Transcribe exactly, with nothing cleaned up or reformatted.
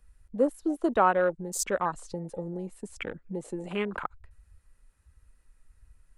This was the daughter of Mister Austen's only sister, Missus Hancock.